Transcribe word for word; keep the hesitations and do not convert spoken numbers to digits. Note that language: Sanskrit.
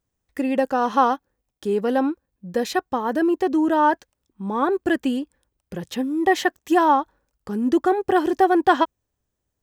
क्रीडकाः केवलं दश पादमितदूरात् मां प्रति प्रचण्डशक्त्या कन्दुकं प्रहृतवन्तः।